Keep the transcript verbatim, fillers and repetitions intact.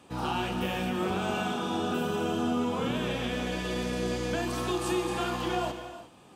I can run away. Mensen, tot ziens, dankjewel.